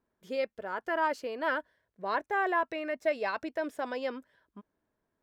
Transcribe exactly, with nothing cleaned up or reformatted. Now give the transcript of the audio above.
मध्ये प्रातराशेन वार्तालापेन च यापितं समयं